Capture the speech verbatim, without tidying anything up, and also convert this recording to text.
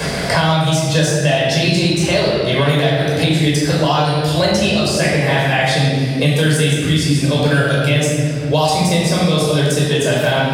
Com, he suggested that J J Taylor, a running back with the Patriots, could log plenty of second half action in Thursday's preseason opener against Washington. Some of those other tidbits I found